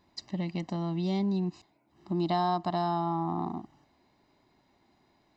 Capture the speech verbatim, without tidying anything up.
Espero que todo bien y con mirada para